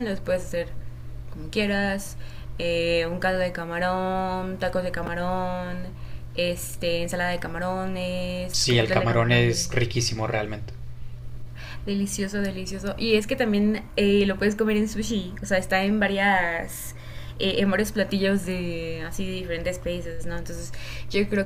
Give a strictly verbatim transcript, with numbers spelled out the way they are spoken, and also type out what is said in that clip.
los puedes hacer como quieras. Eh, un caldo de camarón, tacos de camarón, este, ensalada de camarones. Sí, el camarón de es riquísimo realmente. Delicioso, delicioso. Y es que también eh, lo puedes comer en sushi. O sea, está en varias... Eh, en varios platillos de así de diferentes países, ¿no? Entonces yo creo